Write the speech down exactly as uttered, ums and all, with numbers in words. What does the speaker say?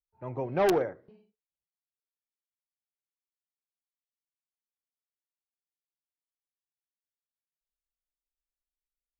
Don't go nowhere.